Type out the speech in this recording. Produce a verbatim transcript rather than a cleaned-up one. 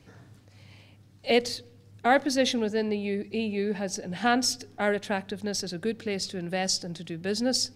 It, our position within the E U has enhanced our attractiveness as a good place to invest and to do business.